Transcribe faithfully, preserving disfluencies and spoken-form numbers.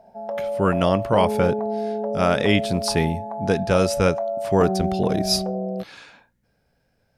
for a nonprofit uh, agency that does that for its employees.